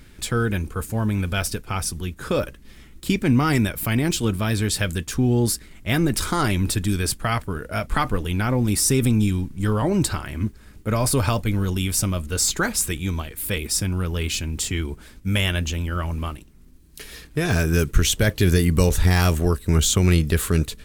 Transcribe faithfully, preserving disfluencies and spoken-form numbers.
turd and performing the best it possibly could. Keep in mind that financial advisors have the tools and the time to do this proper uh, properly, not only saving you your own time, but also helping relieve some of the stress that you might face in relation to managing your own money. Yeah, the perspective that you both have working with so many different